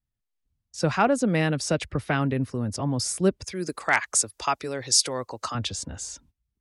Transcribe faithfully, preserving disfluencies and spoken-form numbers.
So how does a man of such profound influence almost slip through the cracks of popular historical consciousness?